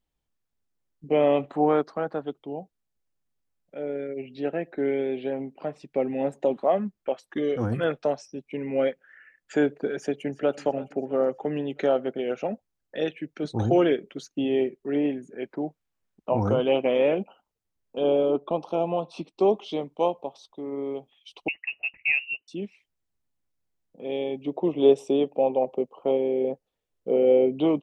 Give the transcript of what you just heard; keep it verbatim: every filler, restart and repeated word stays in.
Ben, pour être honnête avec toi, euh, je dirais que j'aime principalement Instagram parce que en Oui, même temps, c'est une, moye- c'est, c'est une plateforme pour euh, communiquer avec les gens et tu peux oui, scroller tout ce qui est Reels et tout, donc euh, oui, les réels. Euh, contrairement à TikTok, j'aime pas parce que je trouve actif et du coup, je l'ai essayé pendant à peu près euh, deux